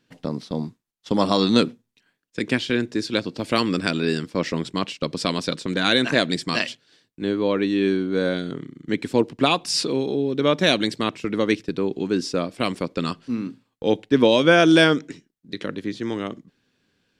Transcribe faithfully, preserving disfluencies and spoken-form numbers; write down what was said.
som, som man hade nu. Sen kanske det inte är så lätt att ta fram den heller i en försäsongsmatch då, på samma sätt som det är en nej, tävlingsmatch. Nej. Nu var det ju eh, mycket folk på plats och, och det var tävlingsmatch och det var viktigt att, att visa framfötterna. Mm. Och det var väl, eh, det är klart det finns ju många